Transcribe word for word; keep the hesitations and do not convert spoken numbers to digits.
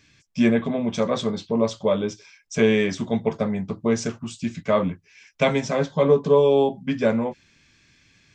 tiene como muchas razones por las cuales se- su comportamiento puede ser justificable. También sabes cuál otro villano